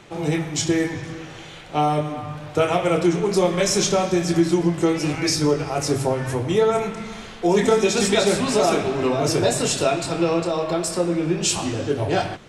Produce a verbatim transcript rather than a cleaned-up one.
hinten stehen. Ähm, dann haben wir natürlich unseren Messestand, den Sie besuchen können, sich ein bisschen über den A C V informieren. Und Sie können sich das dazu sagen, Udo. Also im Messestand haben wir heute auch ganz tolle Gewinnspiele. Ah, genau. Ja.